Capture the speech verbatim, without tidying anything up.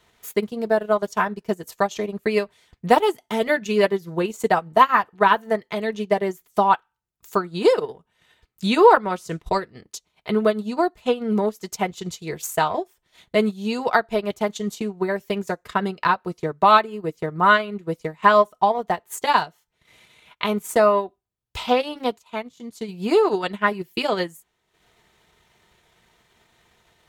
thinking about it all the time because it's frustrating for you, that is energy that is wasted on that rather than energy that is thought for you. You are most important. And when you are paying most attention to yourself, then you are paying attention to where things are coming up with your body, with your mind, with your health, all of that stuff. And so paying attention to you and how you feel is